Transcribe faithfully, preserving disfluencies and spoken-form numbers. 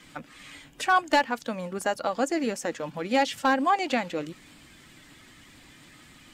ترامپ در هفتمین روز از آغاز ریاست جمهوریش فرمان جنجالی